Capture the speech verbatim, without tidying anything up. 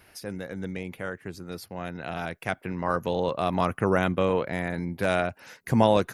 and the and the main characters in this one, uh, Captain Marvel, uh, Monica Rambeau, and uh, Kamala